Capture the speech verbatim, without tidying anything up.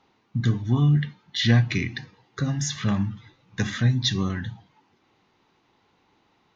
The word "jacket" comes from the French word.